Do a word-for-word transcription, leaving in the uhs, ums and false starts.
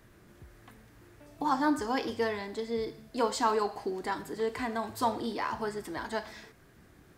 我好像只会一个人，就是又笑又哭这样子，就是看那种综艺啊，或者是怎么样，就